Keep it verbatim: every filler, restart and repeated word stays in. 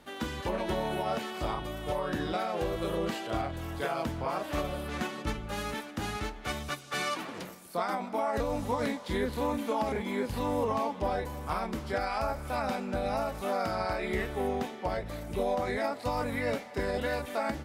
गोवाचा पडला दृश्टाच्या पातळ सांभाळून गोंयची सुंदर ही सुरोबाई आमच्या हातान आसा एक उपाय गोंयाचो येतले